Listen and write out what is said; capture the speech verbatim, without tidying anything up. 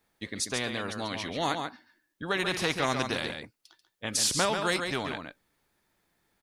You can stay in there as long as you want. You're ready to take on the day and smell great doing it.